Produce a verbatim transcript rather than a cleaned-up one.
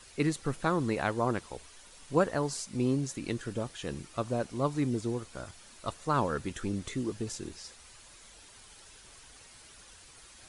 It is profoundly ironical. What else means the introduction of that lovely mazurka, a flower between two abysses?